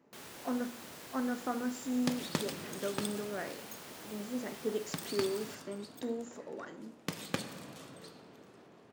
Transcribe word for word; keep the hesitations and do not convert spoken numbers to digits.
on the on the pharmacy the the window right there's this like headache pills then two for one